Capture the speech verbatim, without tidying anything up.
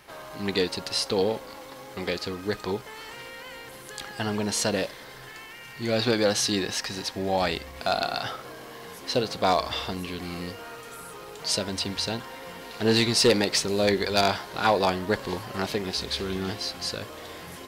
I'm going to go to distort, I'm going to go to ripple, and I'm going to set it, you guys won't be able to see this because it's white, uh, set it to about one hundred seventeen percent, and as you can see it makes the logo, the outline ripple, and I think this looks really nice. So